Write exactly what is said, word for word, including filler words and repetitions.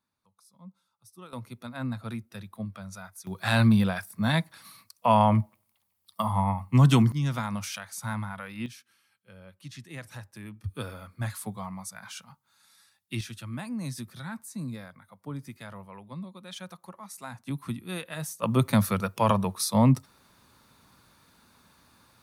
az tulajdonképpen ennek a ritteri kompenzáció elméletnek a, a nagyobb nyilvánosság számára is kicsit érthetőbb megfogalmazása. És hogyha megnézzük Ratzingernek a politikáról való gondolkodását, akkor azt látjuk, hogy ő ezt a Böckenförde paradoxont